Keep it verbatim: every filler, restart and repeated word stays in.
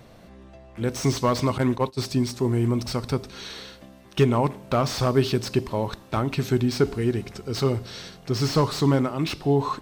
Letztens war es nach einem Gottesdienst, wo mir jemand gesagt hat, genau das habe ich jetzt gebraucht. Danke für diese Predigt. Also das ist auch so mein Anspruch